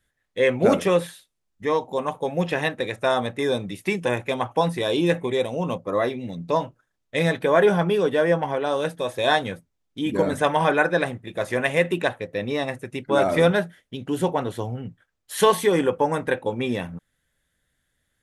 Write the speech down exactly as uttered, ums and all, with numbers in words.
Eh, Claro. muchos, yo conozco mucha gente que estaba metido en distintos esquemas Ponzi, ahí descubrieron uno, pero hay un montón, en el que varios amigos ya habíamos hablado de esto hace años y Ya, comenzamos a hablar de las implicaciones éticas que tenían este tipo de claro. acciones, incluso cuando sos un socio y lo pongo entre comillas, ¿no?